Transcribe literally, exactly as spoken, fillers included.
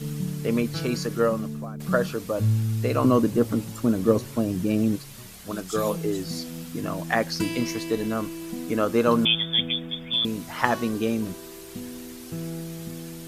They may chase a girl and apply pressure, but they don't know the difference between a girl's playing games when a girl is, you know, actually interested in them. You know, they don't need having game